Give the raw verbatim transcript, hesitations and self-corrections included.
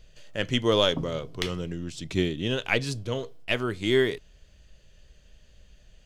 And people are like, bro, put on the new Rooster Kid. You know, I just don't ever hear it.